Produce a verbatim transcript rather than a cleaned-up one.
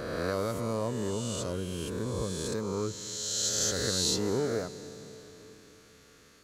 laver i hvert fald noget om i ungdomsafdelingen på en bestemt måde, så kan man sige, at